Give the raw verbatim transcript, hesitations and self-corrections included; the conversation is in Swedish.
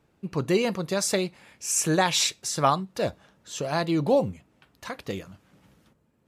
på dn.se slash Svante så är det ju igång. Tack Dejan.